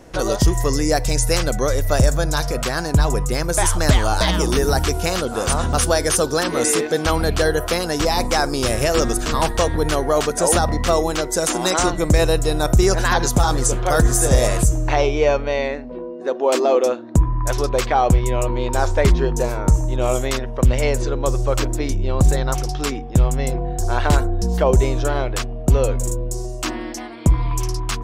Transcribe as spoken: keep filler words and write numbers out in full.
Look, truthfully, I can't stand her, bro. If I ever knock her down, and I would damn as dismantle her. I get lit like a candle does. My swagger so glamorous, sipping on the dirty Fanta. Yeah, I got me a hell of us. I don't fuck with no robots. I'll be pulling up tussle next, looking better than I feel. I just pop me some Percocets. Hey, yeah, man, that boy Loda. That's what they call me, you know what I mean? I stay dripped down, you know what I mean? From the head to the motherfucking feet, you know what I'm saying? I'm complete, you know what I mean? Uh huh. Codeine drowning. Look.